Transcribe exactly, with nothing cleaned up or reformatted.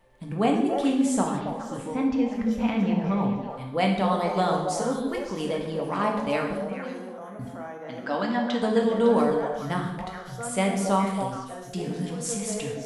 And when the king saw it, he sent his companion home, and went on alone so quickly that he arrived there before him. And going up to the little door, knocked, and said softly, "Dear little sister,